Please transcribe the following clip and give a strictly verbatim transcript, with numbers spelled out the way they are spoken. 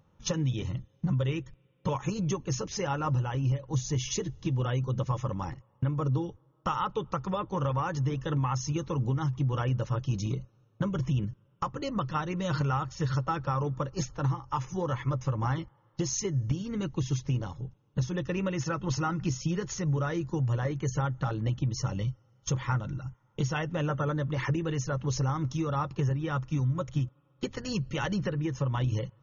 चंद ये हैं। नंबर एक, तौहीद जो कि सबसे आला भलाई है, उससे शिर्क की बुराई को दफा फरमाएं। नंबर दो, ताअत और तकवा को रवाज देकर मासियत और गुनाह की बुराई दफा कीजिए। नंबर तीन, अपने मकारिम अखलाक से खताकारों पर इस तरह अफ़्व और रहमत फरमाएं जिससे दीन में कुछ सुस्ती ना हो। रसूल करीम अलैहिस्सलातु वस्सलाम की सीरत से बुराई को भलाई के साथ टालने की मिसालें। सुभान अल्लाह। इस आयत में अल्लाह ताला ने अपने हबीब अलैहिस्सलातु वस्सलाम की और आपके जरिए आपकी उम्मत की कितनी प्यारी तरबियत फरमाई है।